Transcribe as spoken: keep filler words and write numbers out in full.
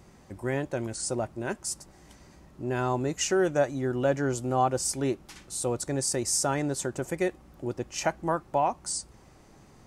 grant. I'm going to select next. Now make sure that your ledger is not asleep. So it's going to say sign the certificate with a check mark box.